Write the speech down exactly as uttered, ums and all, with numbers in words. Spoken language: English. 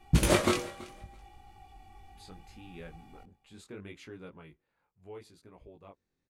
some tea. I'm, I'm just going to make sure that my voice is going to hold up.